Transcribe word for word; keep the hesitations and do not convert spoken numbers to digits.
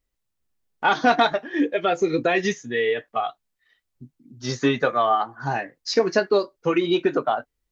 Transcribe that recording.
あははやっぱそこ大事っすね。やっぱ、自炊とかは。はい。しかもちゃんと鶏肉とか